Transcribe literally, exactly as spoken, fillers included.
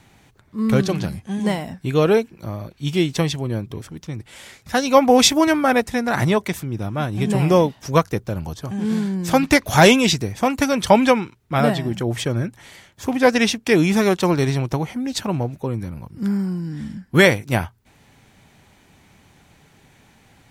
음. 결정장애. 음. 네. 이거를 어 이게 이천십오 년 또 소비 트렌드. 사실 이건 뭐 십오 년 만의 트렌드는 아니었겠습니다만 이게 네. 좀 더 부각됐다는 거죠. 음. 선택 과잉의 시대. 선택은 점점 많아지고 네. 있죠. 옵션은. 소비자들이 쉽게 의사결정을 내리지 못하고 햄리처럼 머뭇거린다는 겁니다. 음. 왜냐?